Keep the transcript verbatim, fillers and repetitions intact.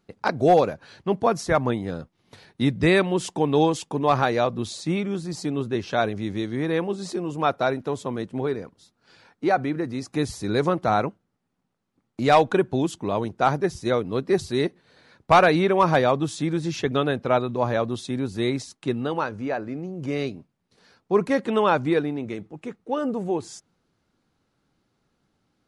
agora, não pode ser amanhã. E demos conosco no arraial dos sírios, e se nos deixarem viver, viveremos, e se nos matarem, então somente morreremos. E a Bíblia diz que se levantaram, e ao crepúsculo, ao entardecer, ao anoitecer, para ir ao arraial dos sírios, e chegando à entrada do arraial dos sírios, eis que não havia ali ninguém. Por que que não havia ali ninguém? Porque quando você